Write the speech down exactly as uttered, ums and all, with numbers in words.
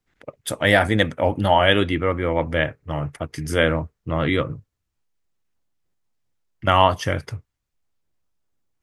Cioè, e alla fine, oh, no, Elodie proprio, vabbè, no, infatti zero. No, io, no, certo.